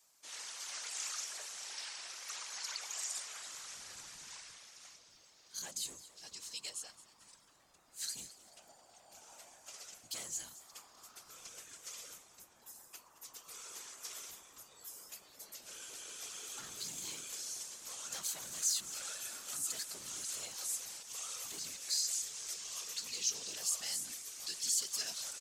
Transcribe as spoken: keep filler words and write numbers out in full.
Radio, Radio Free Gaza. Free Gaza. Un billet d'information intercommunautaire. Belux. Tous les jours de la semaine, de dix-sept heures